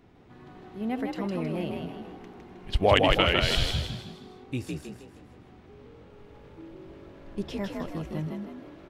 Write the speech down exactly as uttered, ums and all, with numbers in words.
You never, you never told me your name. name. It's Whitey Face. Ethan. Ethan. Be careful, Be careful Ethan. Ethan.